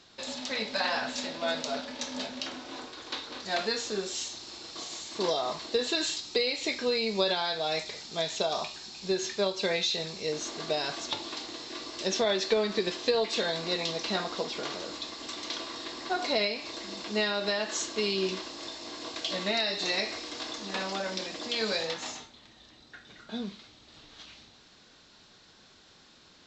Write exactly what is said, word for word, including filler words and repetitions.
It's pretty fast in my book. Now this is slow. This is basically what I like myself. This filtration is the best as far as going through the filter and getting the chemicals removed. Okay, now that's the, the magic. Now what I'm going to do is... Oh.